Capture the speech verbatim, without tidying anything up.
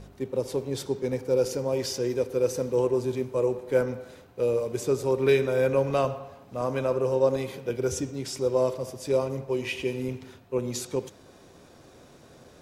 ty pracovní skupiny, které se mají sejít a které jsem dohodl s Jiřím Paroubkem, aby se shodly nejenom na námi navrhovaných degresivních slevách na sociálním pojištění pro nízko